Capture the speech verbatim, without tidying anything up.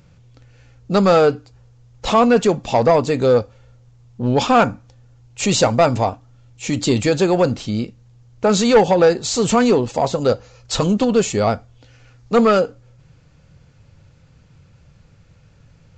那么他呢就跑到这个武汉去想办法去解决这个问题，但是又后来四川又发生了成都的血案，那么